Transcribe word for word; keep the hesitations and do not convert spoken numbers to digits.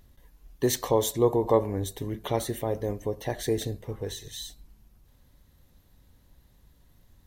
This caused local governments to reclassify them for taxation purposes.